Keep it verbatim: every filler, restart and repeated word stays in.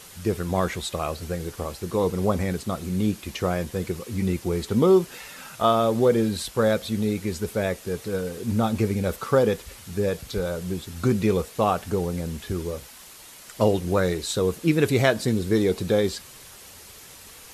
different martial styles and things across the globe. On one hand, it's not unique to try and think of unique ways to move. Uh, what is perhaps unique is the fact that uh, not giving enough credit that uh, there's a good deal of thought going into uh, old ways. So if, even if you hadn't seen this video, today's